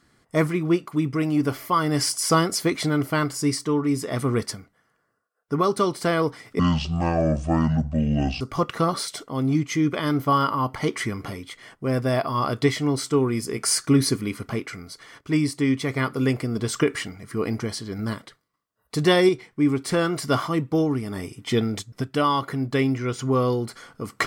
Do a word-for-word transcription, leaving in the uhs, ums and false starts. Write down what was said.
Every week we bring you the finest science fiction and fantasy stories ever written. The Well Told Tale is now available as a podcast on YouTube and via our Patreon page, where there are additional stories exclusively for patrons. Please do check out the link in the description if you're interested in that. Today we return to the Hyborian Age and the dark and dangerous world of